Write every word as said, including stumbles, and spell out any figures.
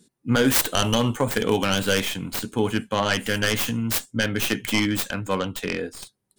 Most are non-profit organisations supported by donations, membership dues and volunteers.